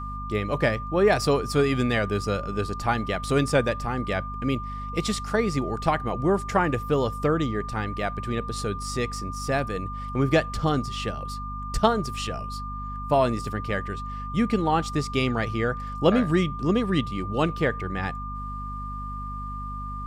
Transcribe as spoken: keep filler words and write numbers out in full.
game. Okay, well, yeah, so so even there, there's a there's a time gap. So inside that time gap, I mean, it's just crazy what we're talking about. We're trying to fill a thirty-year time gap between episode six and seven, and we've got tons of shows, tons of shows following these different characters. You can launch this game right here. Let All me right. read. Let me read to you one character, Matt.